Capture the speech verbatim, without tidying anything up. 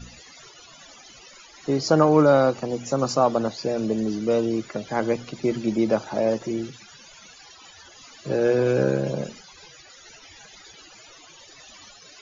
في سنة أولى كانت سنة صعبة نفسيا بالنسبة لي، كان في حاجات كتير جديدة في حياتي. آه،